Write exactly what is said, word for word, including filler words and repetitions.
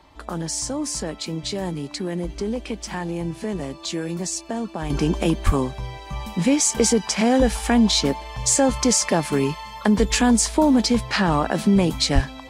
on a soul-searching journey to an idyllic Italian villa during a spellbinding April. This is a tale of friendship, self-discovery, and the transformative power of nature.